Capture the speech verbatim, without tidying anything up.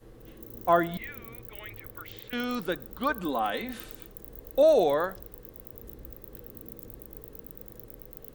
Are you going to pursue the good life, or